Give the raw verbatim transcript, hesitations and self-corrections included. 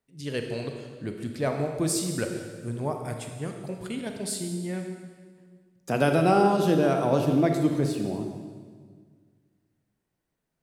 d'y répondre le plus clairement possible. Benoît, as-tu bien compris la consigne? Tadadada, j'ai, la... Alors, j'ai le max de pression. Hein.